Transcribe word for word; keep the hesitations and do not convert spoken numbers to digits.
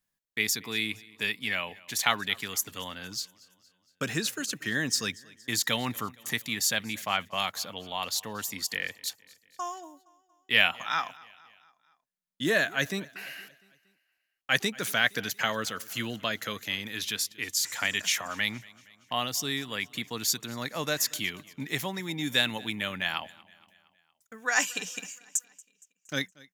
basically, the you know, just how ridiculous the villain is. But his first appearance, like, is going for fifty to seventy-five bucks at a lot of stores these days. Oh. Yeah. Wow. Yeah, I think I think the fact that his powers are fueled by cocaine is just it's kind of charming, honestly. Like, people just sit there and like, "Oh, that's cute." If only we knew then what we know now. Right. Like,